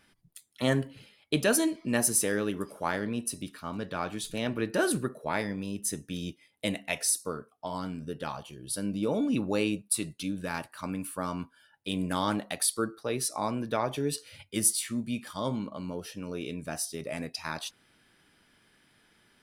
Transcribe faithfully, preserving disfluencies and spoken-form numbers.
And it doesn't necessarily require me to become a Dodgers fan, but it does require me to be an expert on the Dodgers. And the only way to do that coming from a non-expert place on the Dodgers is to become emotionally invested and attached